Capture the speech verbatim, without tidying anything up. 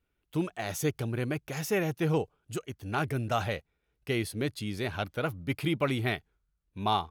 تم ایسے کمرے میں کیسے رہتے ہو جو اتنا گندا ہے کہ اس میں چیزیں ہر طرف بکھری پڑی ہیں؟ (ماں)